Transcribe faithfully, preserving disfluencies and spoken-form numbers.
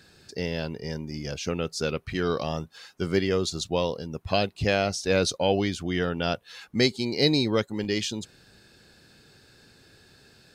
and in the uh, show notes that appear on the videos as well in the podcast. As always, we are not making any recommendations